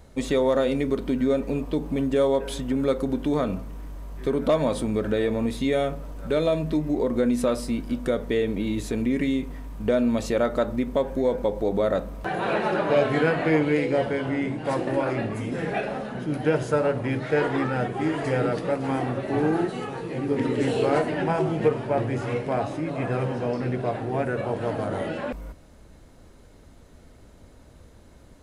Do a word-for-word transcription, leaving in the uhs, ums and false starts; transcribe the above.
Musyawarah ini bertujuan untuk menjawab sejumlah kebutuhan, terutama sumber daya manusia dalam tubuh organisasi I K P M I sendiri dan masyarakat di Papua, Papua Barat. Kehadiran P W I K P M I Papua ini sudah secara determinatif diharapkan mampu untuk terlibat, mampu berpartisipasi di dalam pembangunan di Papua dan Papua Barat.